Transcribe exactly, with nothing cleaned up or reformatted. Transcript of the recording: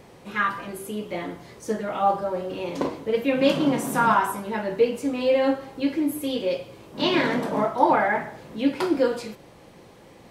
half and seed them so they're all going in. But if you're making a sauce and you have a big tomato, you can seed it, and or or you can go to